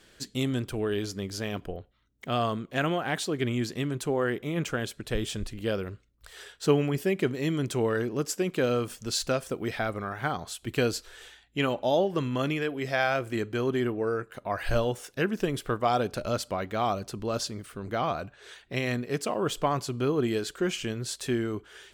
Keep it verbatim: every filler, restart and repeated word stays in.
inventory as an example. Um, and I'm actually going to use inventory and transportation together. So when we think of inventory, let's think of the stuff that we have in our house, because, you know, all the money that we have, the ability to work, our health, everything's provided to us by God. It's a blessing from God. And it's our responsibility as Christians to